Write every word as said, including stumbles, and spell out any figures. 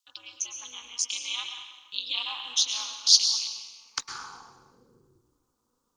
Batu nintzen, baina neskenean, ilara luzea zegoen.